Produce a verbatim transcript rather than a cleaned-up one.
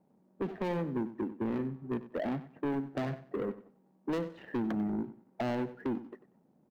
Before we begin with the actual back test, let's review our script.